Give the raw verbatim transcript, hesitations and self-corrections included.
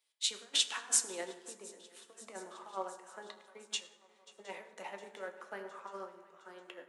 She rushed past me unheeding and fled down the hall like a hunted creature, and I heard the heavy door clang hollowly behind her.